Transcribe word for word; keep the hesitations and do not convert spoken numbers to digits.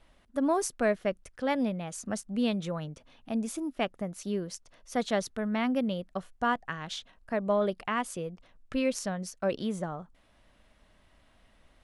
The most perfect cleanliness must be enjoined, and disinfectants used, such as permanganate of potash, carbolic acid, Pearson's, or Izal.